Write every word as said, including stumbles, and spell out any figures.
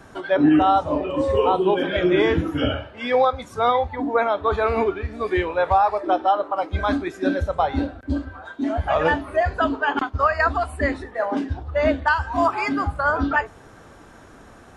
o deputado Adolfo Menezes, e uma missão que o governador Jerônimo Rodrigues nos deu, levar água tratada para quem mais precisa nessa Bahia. Nós agradecemos ao governador e a você, Gideone, por ter corrido tanto para